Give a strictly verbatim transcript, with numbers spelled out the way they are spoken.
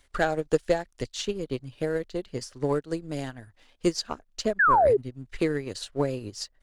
proud of the fact that she had inherited his lordly manner, his hot temper and imperious ways.